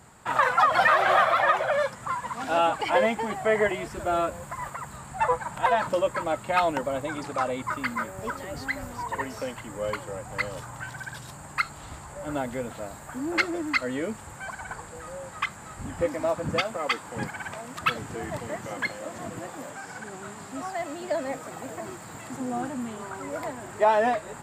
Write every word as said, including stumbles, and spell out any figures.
Uh, I think we figured he's about, I'd have to look at my calendar, but I think he's about eighteen years. What do you think he weighs right now? I'm not good at that. Are you? You pick him up and down? Probably twenty, twenty-two, twenty-five pounds. All that meat on there. There's a lot of meat. Yeah.